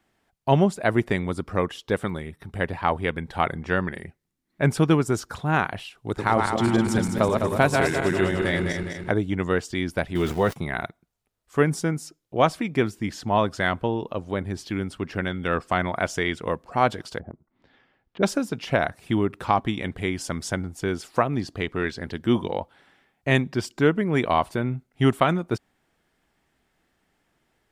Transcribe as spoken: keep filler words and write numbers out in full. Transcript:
Almost everything was approached differently compared to how he had been taught in Germany. And so there was this clash with how wow. students and fellow professors were doing things at the universities that he was working at. For instance, Wasfi gives the small example of when his students would turn in their final essays or projects to him. Just as a check, he would copy and paste some sentences from these papers into Google, and disturbingly often, he would find that the